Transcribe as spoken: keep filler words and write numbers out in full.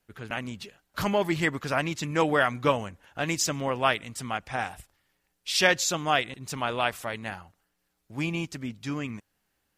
because I need you. Come over here because I need to know where I'm going. I need some more light into my path. Shed some light into my life right now. We need to be doing this.